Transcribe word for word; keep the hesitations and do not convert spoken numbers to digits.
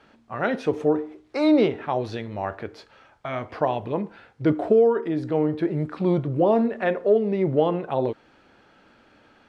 All right, so for any housing market uh, problem, the core is going to include one and only one algorithm.